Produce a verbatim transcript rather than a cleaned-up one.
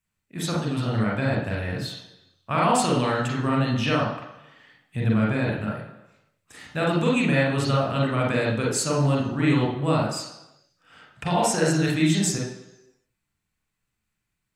If something was under my bed, that is. I also learned to run and jump into my bed at night. Now, the boogeyman was not under my bed, but someone real was. Paul says in Ephesians six,